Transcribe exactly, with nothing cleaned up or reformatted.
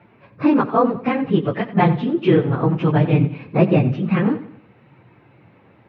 thay mặt ông can thiệp vào các bang chiến trường mà ông Joe Biden đã giành chiến thắng.